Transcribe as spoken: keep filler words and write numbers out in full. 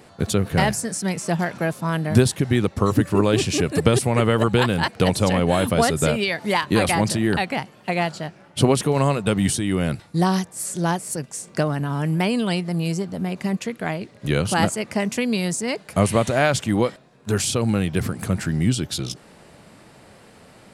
It's okay. Absence makes the heart grow fonder. This could be the perfect relationship. The best one I've ever been in. Don't tell my wife I once said that. Once a year. Yeah, yes, I gotcha. once a year. Okay, I gotcha. So what's going on at W C U N? Lots, lots of going on. Mainly the music that made country great. Yes. Classic now, country music. I was about to ask you, what? There's so many different country musics.